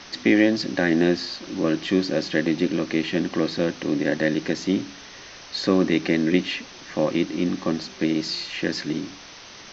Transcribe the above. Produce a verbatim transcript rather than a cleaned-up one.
Experienced diners will choose a strategic location closer to their delicacy so they can reach for it inconspicuously.